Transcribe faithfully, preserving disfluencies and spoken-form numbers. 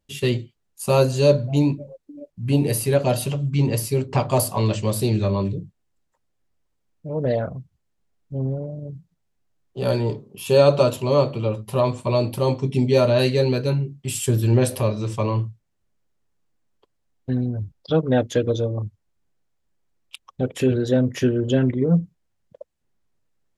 şey sadece bin bin esire karşılık bin esir takas anlaşması imzalandı. O ne ya? Hmm. Yani şey hatta açıklama yaptılar. Trump falan Trump Putin bir araya gelmeden iş çözülmez tarzı falan. Hmm. Trump ne yapacak acaba? Hep çözeceğim çözeceğim diyor.